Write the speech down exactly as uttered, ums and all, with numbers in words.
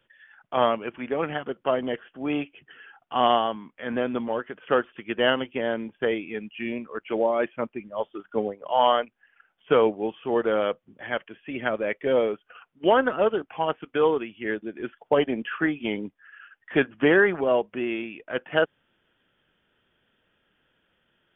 Um, if we don't have it by next week, um, and then the market starts to go down again, say in June or July, something else is going on. So we'll sort of have to see how that goes. One other possibility here that is quite intriguing could very well be a test